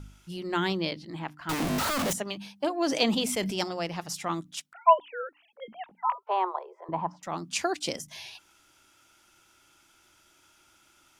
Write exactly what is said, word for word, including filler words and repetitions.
united and have common purpose. I mean, it was, and he said the only way to have a strong ch- families and to have strong churches.